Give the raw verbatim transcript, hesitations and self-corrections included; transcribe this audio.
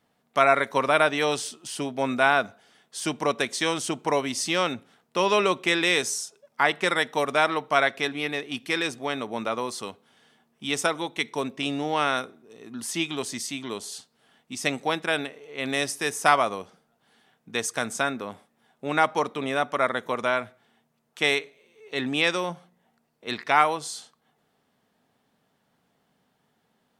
para recordar a Dios su bondad, su protección, su provisión, todo lo que Él es. Hay que recordarlo para que Él viene y que Él es bueno, bondadoso. Y es algo que continúa siglos y siglos. Y se encuentran en este sábado, descansando, una oportunidad para recordar que el miedo, el caos,